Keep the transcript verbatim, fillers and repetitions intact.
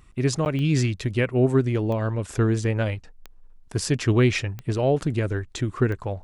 It is not easy to get over the alarm of Thursday night. The situation is altogether too critical.